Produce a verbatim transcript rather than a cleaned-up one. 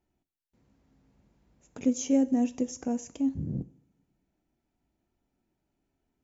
включи однажды в сказке